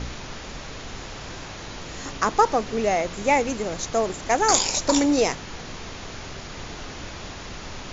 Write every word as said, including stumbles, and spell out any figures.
А папа гуляет, я видела, что он сказал, что мне